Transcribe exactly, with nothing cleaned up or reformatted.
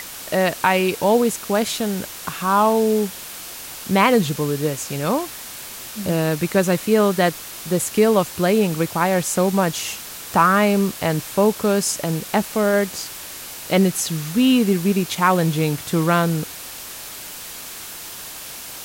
uh, I always question how manageable it is, you know, uh, because I feel that the skill of playing requires so much time and focus and effort, and it's really, really challenging to run